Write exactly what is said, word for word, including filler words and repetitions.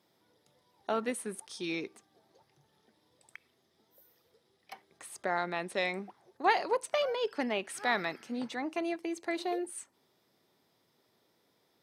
Oh, this is cute. Experimenting. What, what do they make when they experiment? Can you drink any of these potions?